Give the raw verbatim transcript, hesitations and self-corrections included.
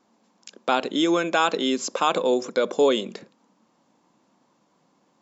But even that is part of the point.